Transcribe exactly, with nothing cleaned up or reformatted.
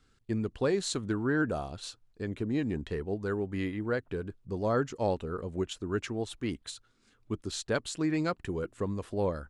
In the place of the reredos and communion table, there will be erected the large altar of which the ritual speaks, with the steps leading up to it from the floor.